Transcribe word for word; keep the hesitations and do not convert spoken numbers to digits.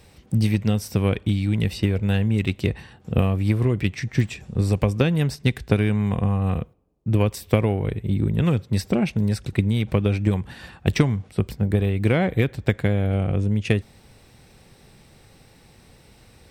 девятнадцатого июня в Северной Америке. В Европе чуть-чуть с запозданием, с некоторым двадцать второго июня. Ну, это не страшно, несколько дней подождем. О чем, собственно говоря, игра? Это такая замечательная